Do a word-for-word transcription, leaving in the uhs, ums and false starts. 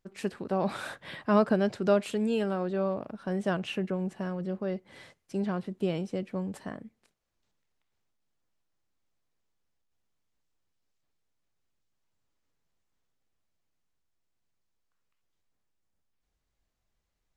吃土豆，然后可能土豆吃腻了，我就很想吃中餐，我就会经常去点一些中餐。